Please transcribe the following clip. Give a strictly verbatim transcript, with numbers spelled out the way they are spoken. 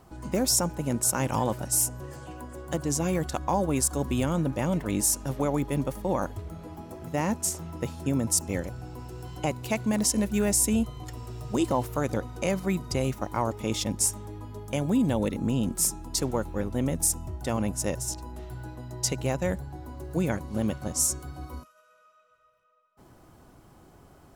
There's something inside all of us, a desire to always go beyond the boundaries of where we've been before. That's the human spirit. At Keck Medicine of U S C, we go further every day for our patients, and we know what it means to work where limits don't exist. Together, we are limitless.